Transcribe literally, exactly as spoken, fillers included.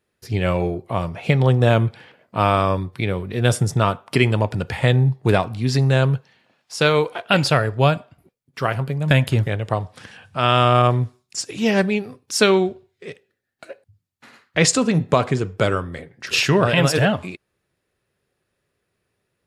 you know, um, handling them, um, you know, in essence, not getting them up in the pen without using them. So I'm sorry, what? Dry humping them? Thank you. Yeah, no problem. Um, so, yeah, I mean, so it, I still think Buck is a better manager. Sure, hands and, down.